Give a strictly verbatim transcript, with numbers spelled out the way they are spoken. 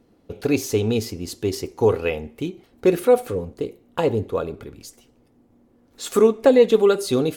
tre sei mesi di spese correnti per far fronte a eventuali imprevisti. Sfrutta le agevolazioni